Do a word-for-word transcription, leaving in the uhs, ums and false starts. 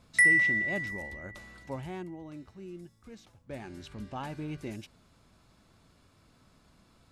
Station Edge Roller for hand rolling clean, crisp bends from five eighths inch